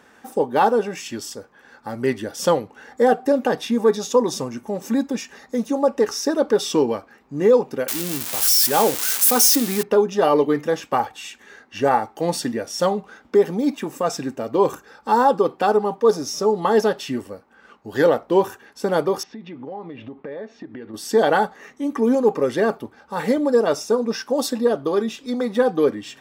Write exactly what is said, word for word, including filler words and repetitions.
Afogar a justiça. A mediação é a tentativa de solução de conflitos em que uma terceira pessoa, neutra e imparcial, facilita o diálogo entre as partes. Já a conciliação permite o facilitador a adotar uma posição mais ativa. O relator, senador Cid Gomes, do P S B do Ceará, incluiu no projeto a remuneração dos conciliadores e mediadores,